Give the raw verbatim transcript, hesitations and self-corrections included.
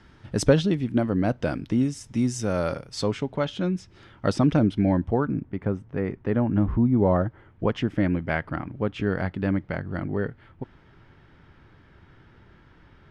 especially if you've never met them. These these uh, social questions are sometimes more important because they, they don't know who you are, what's your family background, what's your academic background, where